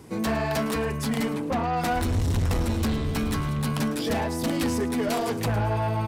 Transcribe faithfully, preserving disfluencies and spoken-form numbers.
Never too far. Jeff's musical car.